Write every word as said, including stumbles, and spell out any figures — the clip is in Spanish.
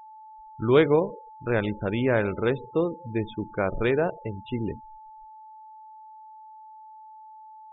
Luego realizaría el resto de su carrera en Chile.